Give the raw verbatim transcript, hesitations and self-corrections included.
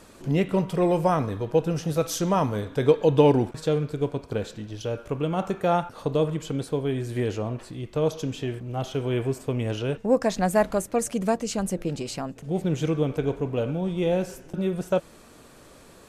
Niekontrolowany, bo potem już nie zatrzymamy tego odoru. Chciałbym tego podkreślić, że problematyka hodowli przemysłowej zwierząt i to, z czym się nasze województwo mierzy. Łukasz Nazarko z Polski dwa tysiące pięćdziesiąt. Głównym źródłem tego problemu jest niewystarczający